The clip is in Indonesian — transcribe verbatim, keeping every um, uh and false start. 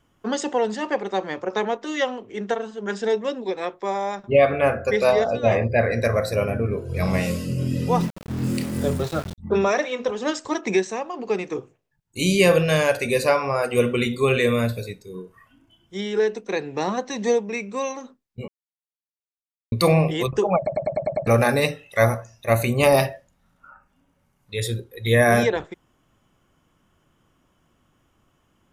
Sama siapa lawan siapa ya pertama ya? Pertama tuh yang Inter Barcelona duluan bukan apa? Ya benar, P S G tetap ya Arsenal. Inter Inter Barcelona dulu yang main. Wah, Inter Barcelona. Kemarin Inter Barcelona skor tiga sama bukan itu? Iya benar, tiga sama, jual beli gol ya Mas pas itu. Gila itu keren banget tuh jual beli gol. Untung Itu untung Barcelona nih Ra- Rafinya ya. Dia sudah dia iya Raffi.